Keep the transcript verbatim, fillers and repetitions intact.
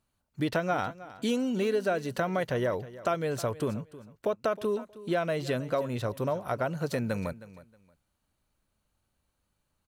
बिथाङा इं नैरोजा जिथाम मायथाइयाव तामिल सावथुन पट्टाथु यानाईजों गावनि सावथुनाव आगान होजेनदोंमोन।